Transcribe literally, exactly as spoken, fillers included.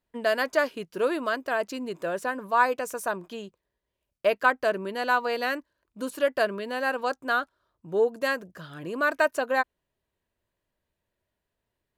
लंडनाच्या Heathrow विमानतळाची नितळसाण वायट आसा सामकी. एका टर्मिनलावयल्यान दुसऱ्या टर्मिनलार वतना बोगद्यांत घाणी मारतात सगळ्याक.